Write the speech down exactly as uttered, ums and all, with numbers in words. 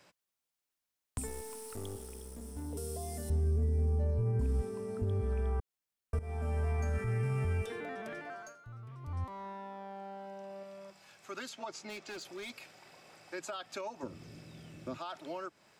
For this What's Neat this week, it's October. The hot winter